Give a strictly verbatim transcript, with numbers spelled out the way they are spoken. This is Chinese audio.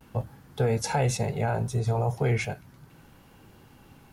对蔡显一案进行了会审。